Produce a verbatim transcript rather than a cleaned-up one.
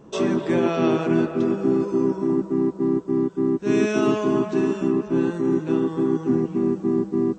You gotta do, they all depend on you.